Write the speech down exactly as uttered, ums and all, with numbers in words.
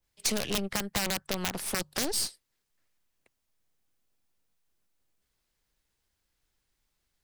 De hecho, le encantaba tomar fotos.